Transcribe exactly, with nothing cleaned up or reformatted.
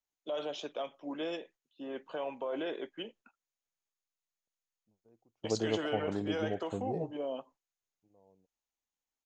Là, j'achète un poulet qui est pré-emballé et puis, Bah écoute, tu vas est-ce que déjà je vais prendre mettre les légumes en direct au four ou premier. bien... Non, non.